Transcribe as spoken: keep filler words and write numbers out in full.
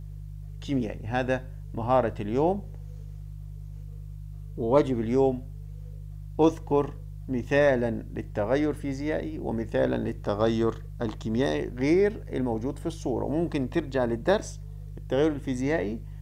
كيميائي. هذا مهارة اليوم. وواجب اليوم: اذكر مثالا للتغير فيزيائي ومثالا للتغير الكيميائي غير الموجود في الصورة. وممكن ترجع للدرس التغير الفيزيائي